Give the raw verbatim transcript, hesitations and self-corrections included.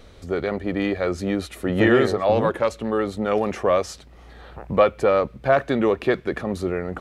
that M P D has used for years, for years. and all mm-hmm. of our customers know and trust, but uh, packed into a kit that comes with an